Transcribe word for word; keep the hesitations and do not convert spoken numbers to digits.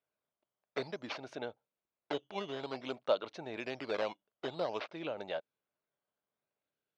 എന്റെ ബിസിനസ്സിന് എപ്പോൾ വേണമെങ്കിലും തകർച്ച നേരിടേണ്ടി വരാം എന്ന അവസ്ഥയിലാണ് ഞാൻ.